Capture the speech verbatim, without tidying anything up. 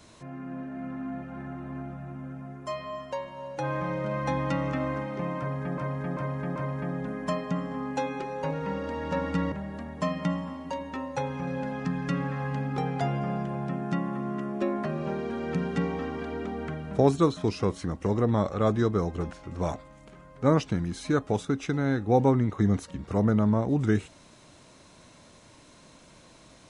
Pozdrav slušalcima programa Radio Beograd dva. Današnja emisija posvećena je globalnim klimatskim promjenama u dve hiljade